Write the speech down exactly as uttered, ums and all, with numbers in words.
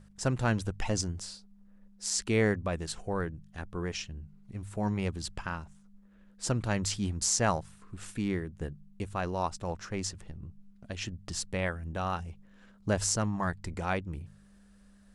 Sometimes the peasants, scared by this horrid apparition, inform me of his path. Sometimes he himself, who feared that if I lost all trace of him, I should despair and die, left some mark to guide me.